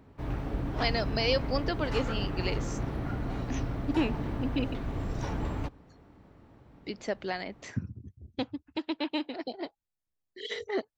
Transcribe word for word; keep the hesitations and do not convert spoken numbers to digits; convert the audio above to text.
Bueno, medio punto porque es en inglés. Pizza Planet.